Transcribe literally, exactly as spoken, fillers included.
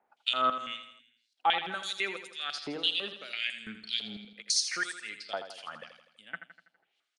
Um, I have no idea what the glass ceiling is, but I'm, I'm extremely excited to find out, you know?